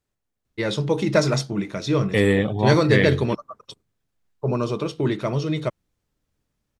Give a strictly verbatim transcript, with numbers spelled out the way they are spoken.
Ya son poquitas las publicaciones. Eh, ¿Sí me hago ok. entender? Como nosotros, como nosotros publicamos únicamente